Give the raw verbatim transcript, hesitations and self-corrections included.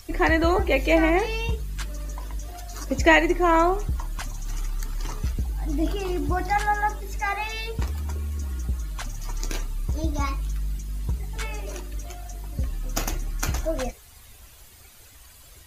दिखाने दो क्या क्या है। पिचकारी दिखाओ। देखिए बोतल वाला पिचकारी। हो गया।